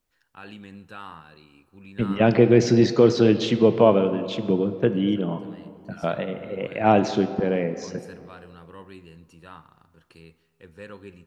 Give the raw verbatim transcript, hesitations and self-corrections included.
alimentari, Quindi anche culinari. questo discorso del cibo povero, del cibo contadino, Esattamente, sì. eh, è- è- ha il suo Vuole interesse. conservare una propria identità, perché è vero che